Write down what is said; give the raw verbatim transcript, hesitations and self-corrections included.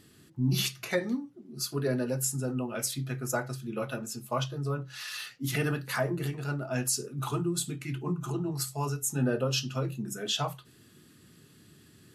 nicht kennen. Es wurde ja in der letzten Sendung als Feedback gesagt, dass wir die Leute ein bisschen vorstellen sollen. Ich rede mit keinem Geringeren als Gründungsmitglied und Gründungsvorsitzenden der Deutschen Tolkien-Gesellschaft.